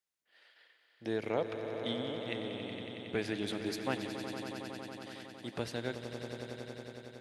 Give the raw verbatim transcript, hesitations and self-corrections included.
de rap y eh, pues ellos son de España. Y pasa algo